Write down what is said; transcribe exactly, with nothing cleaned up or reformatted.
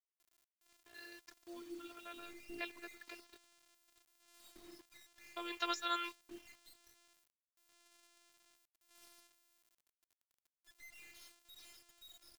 تكون طب انت مثلا